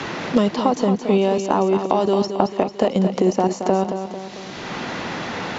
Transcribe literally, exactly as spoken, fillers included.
My thoughts and prayers are with all those affected in the disaster.